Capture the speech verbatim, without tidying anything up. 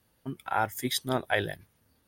are fictional islands.